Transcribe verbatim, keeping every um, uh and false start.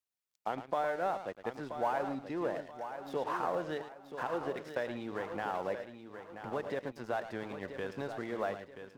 I'm fired up. Like, this is why we do it. So how is it, how is it exciting you right now? Like, what difference is that doing in your business where you're like,